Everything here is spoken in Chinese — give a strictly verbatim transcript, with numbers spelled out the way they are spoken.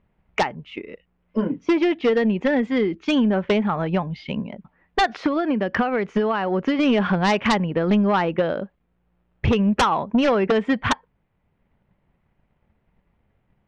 感觉，嗯，所以就觉得你真的是经营的非常的用心耶。那除了你的 cover 之外，我最近也很爱看你的另外一个频道，你有一个是拍